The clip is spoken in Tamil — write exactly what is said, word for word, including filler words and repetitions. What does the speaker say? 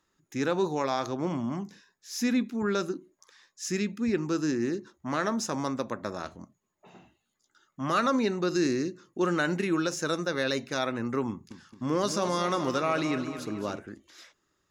திறவுகோலாகவும் சிரிப்பு உள்ளது. சிரிப்பு என்பது மனம் சம்பந்தப்பட்டதாகும். மனம் என்பது ஒரு நன்றியுள்ள சிறந்த வேலைக்காரன் என்றும் மோசமான முதலாளி என்றும் சொல்வார்கள்.